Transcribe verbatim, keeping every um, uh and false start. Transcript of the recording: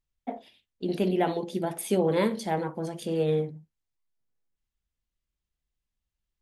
Intendi la motivazione? Cioè è una cosa che...